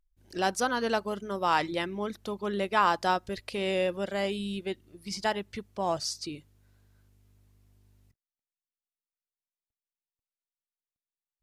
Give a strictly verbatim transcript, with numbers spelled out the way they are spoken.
La zona della Cornovaglia è molto collegata perché vorrei ve- visitare più posti.